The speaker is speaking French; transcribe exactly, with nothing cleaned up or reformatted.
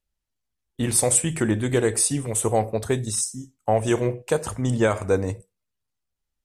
Il s'ensuit que les deux galaxies vont se rencontrer d'ici environ quatre milliards d'années.